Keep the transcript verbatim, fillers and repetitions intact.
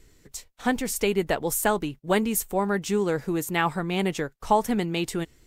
Hunter stated that Will Selby, Wendy's former jeweler who is now her manager, called him in May to